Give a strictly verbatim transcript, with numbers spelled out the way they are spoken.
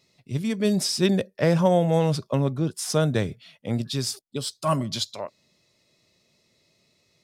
If you've been sitting at home on a, on a good Sunday and you just your stomach just start